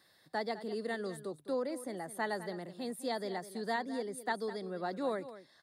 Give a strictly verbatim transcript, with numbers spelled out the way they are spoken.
Batalla que libran los doctores en las salas de emergencia de la ciudad y el estado de Nueva York